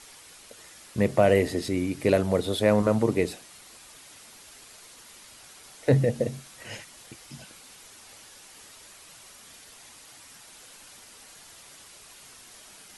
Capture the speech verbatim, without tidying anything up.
Me parece, sí, que el almuerzo sea una hamburguesa.